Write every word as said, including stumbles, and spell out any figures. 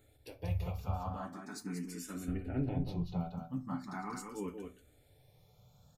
Der Bäcker verarbeitet das Mehl zusammen mit anderen Zutaten und macht daraus Brot.